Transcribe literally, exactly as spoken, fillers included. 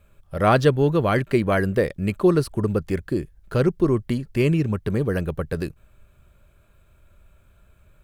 ராஜபோக வாழ்க்கை வாழ்ந்த நிக்கோலஸ் குடும்பத்திற்கு கறுப்பு ரொட்டி, தேநீர் மட்டுமே வழங்கப்பட்டது.